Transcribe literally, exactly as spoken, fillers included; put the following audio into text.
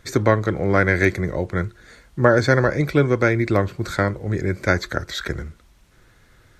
de banken online een rekening openen, maar er zijn er maar enkele waarbij je niet langs moet gaan om je identiteitskaart te scannen.